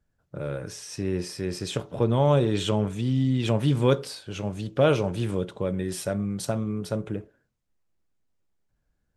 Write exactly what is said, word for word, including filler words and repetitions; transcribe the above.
Euh, c'est, c'est, c'est surprenant et j'en vis, j'en vis vote. J'en vis pas, j'en vis vote, quoi. Mais ça me, ça me, ça me plaît.